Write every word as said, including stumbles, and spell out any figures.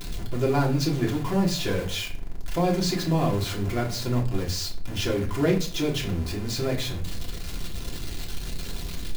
of the lands of Little Christchurch, five or six miles from Gladstonopolis, and showed great judgment in the selection.